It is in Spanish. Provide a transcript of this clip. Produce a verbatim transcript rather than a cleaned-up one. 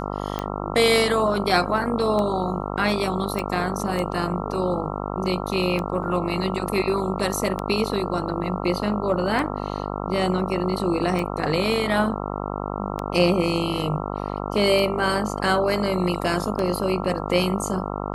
Pero ya cuando, ay, ya uno se cansa de tanto, de que por lo menos yo que vivo en un tercer piso y cuando me empiezo a engordar, ya no quiero ni subir las escaleras. Eh, ¿Qué más? Ah, bueno, en mi caso que yo soy hipertensa.